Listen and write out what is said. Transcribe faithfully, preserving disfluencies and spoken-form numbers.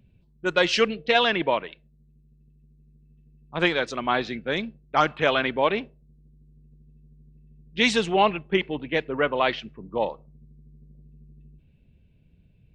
that they shouldn't tell anybody. I think that's an amazing thing. Don't tell anybody. Jesus wanted people to get the revelation from God.